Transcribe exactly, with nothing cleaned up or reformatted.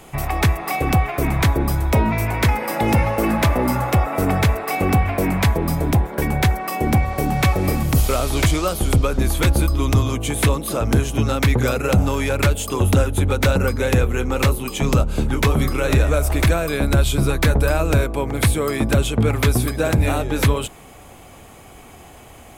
Разучила судьбадис светит луну лучи солнца. Между нами гора, но я рад, что знаю тебя, дорогая. Время разлучила, любовь играя. Глазки карие, наши закаты алые. Помню все и даже первое свидание. А без вождь